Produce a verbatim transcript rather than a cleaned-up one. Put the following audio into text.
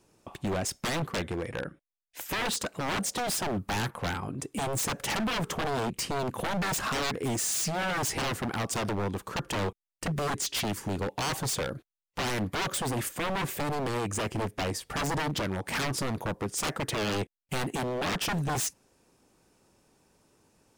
U S bank regulator. First, let's do some background. In September of twenty eighteen, Coinbase hired a serious hitter from outside the world of crypto to be its chief legal officer. Brian Brooks was a former Fannie Mae executive vice president, general counsel, and corporate secretary, and in March of this